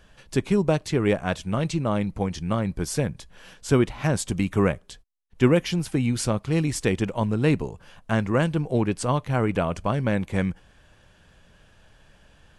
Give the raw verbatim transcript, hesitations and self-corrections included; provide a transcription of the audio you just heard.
to kill bacteria at ninety-nine point nine percent, so it has to be correct. Directions for use are clearly stated on the label, and random audits are carried out by Manchem